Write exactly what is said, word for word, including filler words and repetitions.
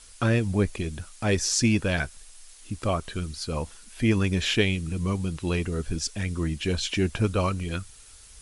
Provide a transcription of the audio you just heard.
I am wicked, I see that, he thought to himself, feeling ashamed a moment later of his angry gesture to Donya.